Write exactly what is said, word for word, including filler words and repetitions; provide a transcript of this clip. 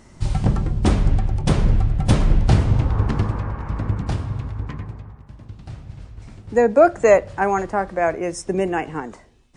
The book that I want to talk about is The Midnight Hunt.